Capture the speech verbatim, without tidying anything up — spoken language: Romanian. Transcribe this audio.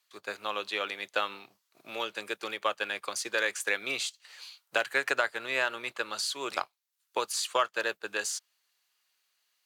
cu tehnologie o limităm mult încât unii poate ne consideră extremiști, dar cred că dacă nu iei anumite măsuri, da. poți foarte repede să